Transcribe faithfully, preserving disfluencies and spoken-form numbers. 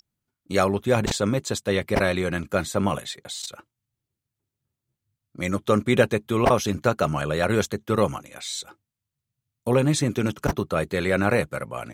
ja ollut jahdissa metsästäjäkeräilijöiden kanssa Malesiassa. Minut on pidätetty Laosin takamailla ja ryöstetty Romaniassa. Olen esiintynyt katutaiteilijana Reeperbahnin